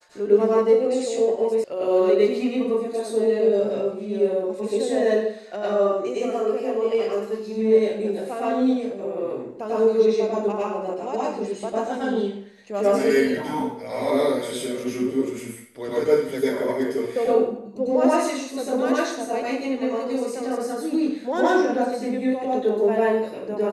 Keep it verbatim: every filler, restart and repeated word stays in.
le droit d'élection, euh, l'équilibre vie personnelle, euh, vie euh, professionnelle, euh, et dans lequel on est entre guillemets une famille, euh, tant que je n'ai pas de part dans ta boîte, je ne suis pas ta famille. Tu vois, mais du tout, alors là, je ne pourrais pas être plus d'accord avec toi. Donc, pour moi, c'est juste ça dommage que ça n'a pas été implémenté aussi dans le sens où, oui, moi je dois essayer mieux toi de te convaincre